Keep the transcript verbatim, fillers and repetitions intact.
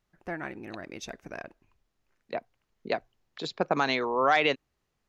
They're not even going to write me a check for that. Yep. Yep. Just put the money right in.